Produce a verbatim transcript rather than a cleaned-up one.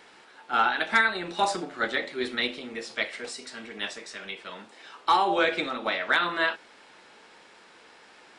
Uh, an apparently impossible project, who is making this Spectra six hundred S X seventy film, are working on a way around that.